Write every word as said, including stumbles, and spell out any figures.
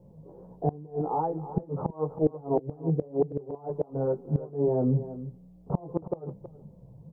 And then I took the car full down on Wednesday, and we arrived down there at seven a.m. Conference started